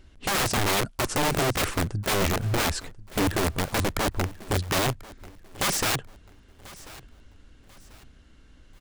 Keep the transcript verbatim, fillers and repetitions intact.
Here is a man utterly indifferent to danger and risk incurred by other people. His B. He said,